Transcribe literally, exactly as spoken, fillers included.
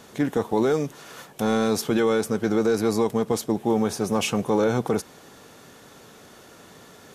Кілька хвилин, сподіваюся, не підведе зв'язок, ми поспілкуємося з нашим колегою.